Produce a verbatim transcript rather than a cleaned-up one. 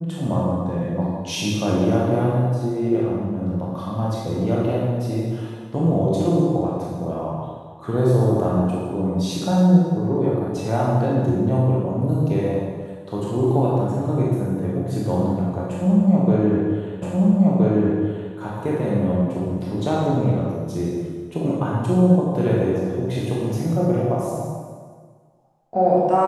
엄청 많은데 막 쥐가 이야기하는지 아니면은 막 강아지가 이야기하는지 너무 어지러울 것 같은 거야. 그래서 나는 조금 시간으로 약간 제한된 능력을 얻는 게 더 좋을 것 같다는 생각이 드는데 혹시 너는 약간 초능력을, 초능력을 갖게 되면 조금 부작용이라든지 조금 안 좋은 것들에 대해서 혹시 조금 생각을 해봤어?